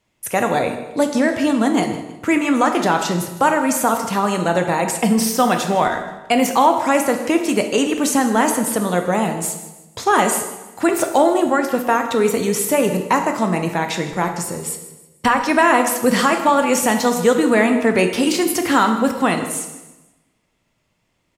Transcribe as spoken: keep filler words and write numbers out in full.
Getaway, like European linen, premium luggage options, buttery soft Italian leather bags, and so much more. And is all priced at fifty to eighty percent less than similar brands. Plus, Quince only works with factories that use safe and ethical manufacturing practices. Pack your bags with high-quality essentials you'll be wearing for vacations to come with Quince.